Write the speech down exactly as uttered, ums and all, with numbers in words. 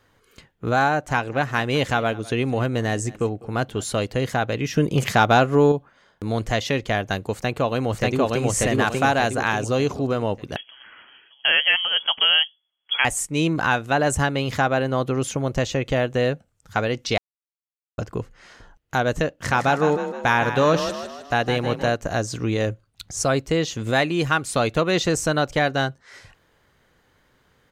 و تقریبا همه خبرگزاری مهم نزدیک به حکومت و سایت‌های خبریشون این خبر رو منتشر کردن، گفتن که آقای مهتدی که آقای مهتدی نفر از اعضای خوب ما بودن. تصنیم اول از همه این خبر نادرست رو منتشر کرده، خبر ج گفت. البته خبر رو برداشت بعد این مدت از روی سایتش، ولی هم سایت‌ها بهش استناد کردن